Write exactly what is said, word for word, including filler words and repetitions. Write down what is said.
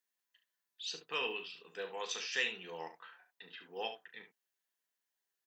Suppose there was a Shane York, and you walked in